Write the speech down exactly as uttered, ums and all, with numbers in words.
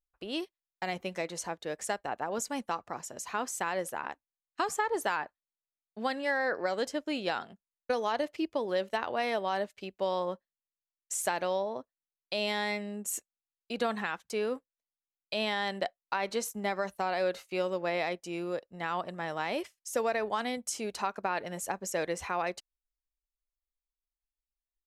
happy. And I think I just have to accept that. That was my thought process. How sad is that? How sad is that? When you're relatively young. But a lot of people live that way. A lot of people settle, and you don't have to. And I just never thought I would feel the way I do now in my life. So what I wanted to talk about in this episode is how I